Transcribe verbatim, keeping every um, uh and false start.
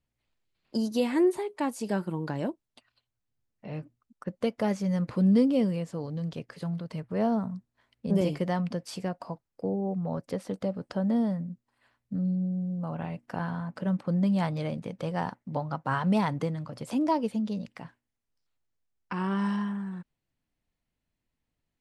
이게 한 살까지가 그런가요? 에, 그때까지는 본능에 의해서 오는 게 그 정도 되고요. 이제 네. 그다음부터 지가 걷고 뭐 어쨌을 때부터는 음, 뭐랄까 그런 본능이 아니라 이제 내가 뭔가 마음에 안 드는 거지. 생각이 생기니까. 아,